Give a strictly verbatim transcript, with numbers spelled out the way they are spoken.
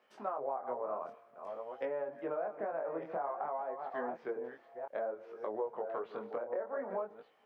not a lot going on. And, you know, that's kind of at least how, how I experience it as a local person. But every once